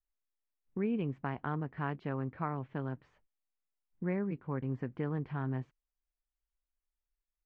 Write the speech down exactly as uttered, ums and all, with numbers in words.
Readings by Amma Kadjo and Carl Phillips. Rare recordings of Dylan Thomas.